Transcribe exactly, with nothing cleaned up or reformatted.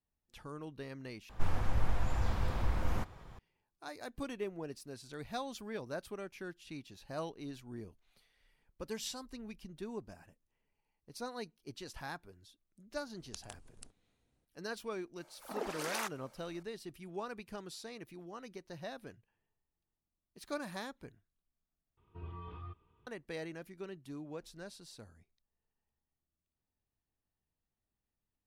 Eternal damnation. I, I put it in when it's necessary. Hell's real. That's what our church teaches. Hell is real. But there's something we can do about it. It's not like it just happens. It doesn't just happen. And that's why let's flip it around, and I'll tell you this. If you want to become a saint, if you want to get to heaven, it's going to happen. Want it bad enough, you're going to do what's necessary.